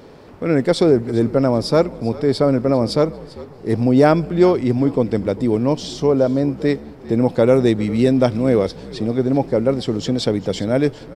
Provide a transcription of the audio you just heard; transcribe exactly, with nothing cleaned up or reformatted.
Bueno, en el caso del, del Plan Avanzar, como ustedes saben, el Plan Avanzar es muy amplio y es muy contemplativo. No solamente tenemos que hablar de viviendas nuevas, sino que tenemos que hablar de soluciones habitacionales